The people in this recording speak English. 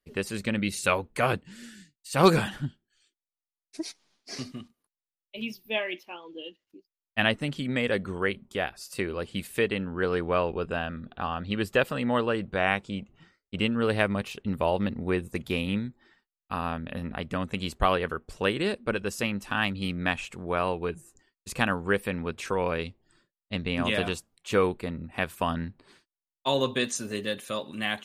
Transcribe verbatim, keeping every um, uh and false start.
This is going to be so good. So good. He's very talented. And I think he made a great guest, too. Like, he fit in really well with them. Um, he was definitely more laid back. He he didn't really have much involvement with the game. Um, and I don't think he's probably ever played it. But at the same time, he meshed well with just kind of riffing with Troy and being able yeah. to just joke and have fun. All the bits that they did felt nat-